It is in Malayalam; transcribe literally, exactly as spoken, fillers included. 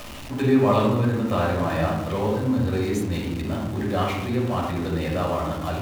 ിലെ വളർന്നു വരുന്ന താരമായ റോഹൻ മെഹ്റയെ സ്നേഹിക്കുന്ന ഒരു രാഷ്ട്രീയ പാർട്ടിയുടെ നേതാവാണ് അൽ